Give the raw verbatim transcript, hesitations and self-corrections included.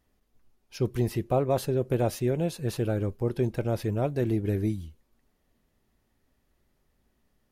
Su principal base de operaciones es el Aeropuerto Internacional de Libreville.